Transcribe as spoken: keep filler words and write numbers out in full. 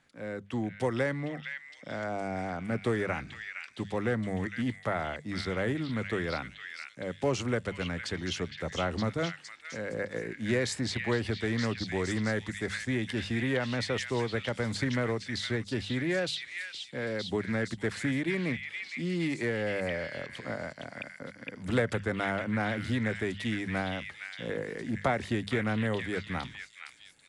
ε, του πολέμου ε, με το Ιράν. Του πολέμου ΗΠΑ Ισραήλ με το Ιράν. Ε, πώς βλέπετε να εξελίσσονται τα πράγματα? Ε, η αίσθηση που έχετε είναι ότι μπορεί να επιτευχθεί η εκεχηρία μέσα στο δεκαπενθήμερο της εκεχηρίας? Ε, μπορεί να επιτευχθεί η ειρήνη ή ε, ε, βλέπετε να, να γίνεται εκεί, να ε, υπάρχει εκεί ένα νέο Βιετνάμ?